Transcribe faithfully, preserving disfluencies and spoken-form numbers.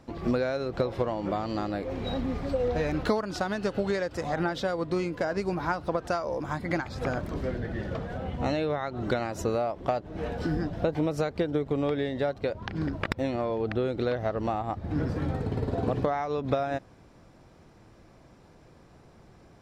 magaalada Kalfaroon baan naanay een ka waran saameynta ku geelatay xirnaanshaha wadooyinka adigu maxaad qabataa oo maxaa ka ganacsataa aniga waxa ganacsadaa qaad dadka masaakiinta ku nool yihiin jaadka in wadooyinka laga xiro ma aha marka waxa loo baahan